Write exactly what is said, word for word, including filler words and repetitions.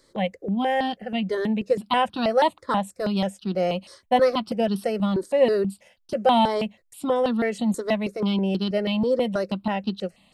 like, what have I done? Because after I left Costco yesterday, then I had to go to Save On Foods to buy smaller versions of everything I needed. And I needed like a package of